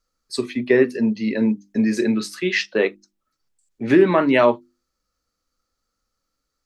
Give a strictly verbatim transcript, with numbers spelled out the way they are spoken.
so viel Geld in, die, in, in diese Industrie steckt, will man ja auch